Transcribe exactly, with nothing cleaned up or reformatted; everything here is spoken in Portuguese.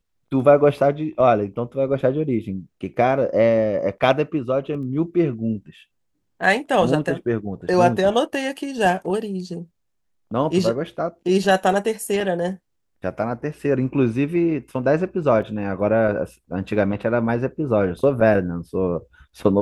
Tu vai gostar de. Olha, então tu vai gostar de Origem. Que, cara, é, é cada episódio é mil perguntas. Ah, então, já Muitas até, perguntas, eu até muitas. anotei aqui já, Origem. Não, E, tu vai j- gostar. e já tá na terceira, né? Já tá na terceira. Inclusive, são dez episódios, né? Agora, antigamente era mais episódios. Eu sou velho, né? Não sou, sou